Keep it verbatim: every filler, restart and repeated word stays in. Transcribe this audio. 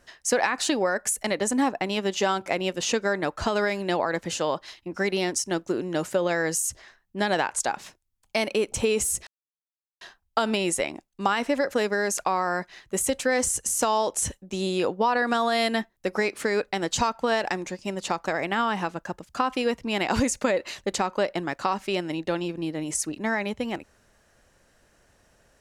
So it actually works, and it doesn't have any of the junk, any of the sugar, no coloring, no artificial ingredients, no gluten, no fillers, none of that stuff. And it tastes amazing. My favorite flavors are the citrus, salt, the watermelon, the grapefruit, and the chocolate. I'm drinking the chocolate right now. I have a cup of coffee with me, and I always put the chocolate in my coffee, and then you don't even need any sweetener or anything. And